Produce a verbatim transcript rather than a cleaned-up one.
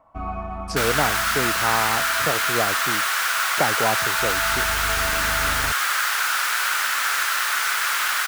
责难，所以他跳出来去概括承受一切。